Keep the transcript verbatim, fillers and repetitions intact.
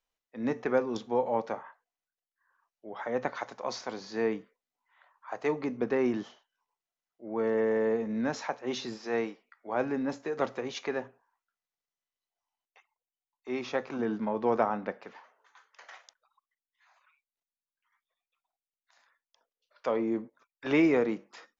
النت بقاله اسبوع قاطع، وحياتك هتتأثر ازاي؟ هتوجد بدايل؟ والناس هتعيش ازاي؟ وهل الناس تقدر تعيش كده؟ ايه شكل الموضوع ده عندك كده؟ طيب، ليه يا ريت؟